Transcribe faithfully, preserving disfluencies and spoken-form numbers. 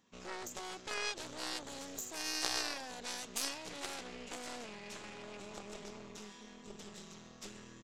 'Cause they better live inside, I can't let 'em go.